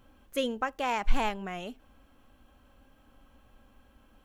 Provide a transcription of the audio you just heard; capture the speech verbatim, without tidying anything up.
จริงปะแกแพงไหม